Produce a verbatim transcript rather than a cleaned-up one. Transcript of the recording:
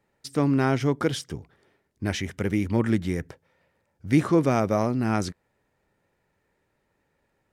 prostredníctvom nášho krstu, našich prvých modlitieb, vychovával nás